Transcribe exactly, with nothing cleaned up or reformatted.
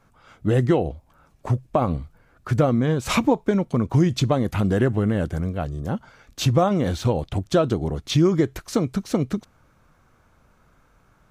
외교, 국방, 그다음에 사법 빼놓고는 거의 지방에 다 내려보내야 되는 거 아니냐? 지방에서 독자적으로 지역의 특성, 특성, 특